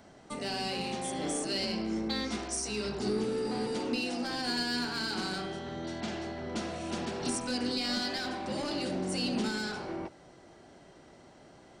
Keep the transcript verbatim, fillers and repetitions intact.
Дається sve si odlumila, isprljana poljupcima.